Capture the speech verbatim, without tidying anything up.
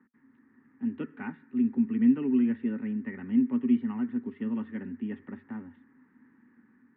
En tot cas, l'incompliment de l'obligació de reintegrament pot originar l'execució de les garanties prestades.